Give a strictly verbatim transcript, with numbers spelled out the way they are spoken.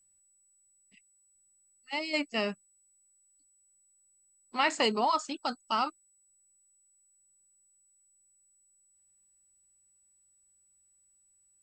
Eita, mas foi bom assim quando tava?